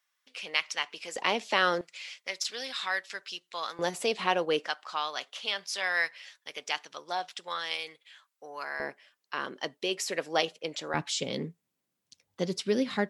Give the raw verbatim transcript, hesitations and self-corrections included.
connect that because I've found that it's really hard for people unless they've had a wake up call like cancer, like a death of a loved one, or um, a big sort of life interruption, that it's really hard